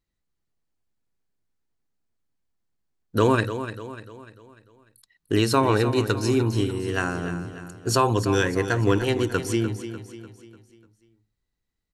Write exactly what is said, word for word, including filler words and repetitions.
Đúng rồi, đúng rồi, đúng rồi, đúng rồi, đúng rồi, đúng rồi. Lý do mà em đi tập gym thì là do một người người ta muốn em đi tập gym.